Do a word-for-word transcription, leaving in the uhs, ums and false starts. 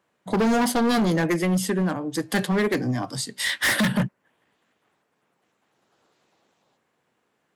子供がそんなに投げ銭するなら絶対止めるけどね、私。